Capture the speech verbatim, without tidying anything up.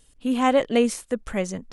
He had at least the present.